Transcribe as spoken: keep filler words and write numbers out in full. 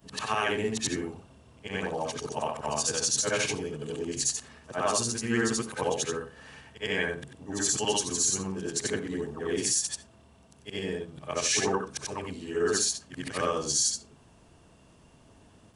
tied into analogical thought process, especially in the Middle East. Thousands of years of culture, and we're supposed to assume that it's going to be erased in a short twenty years because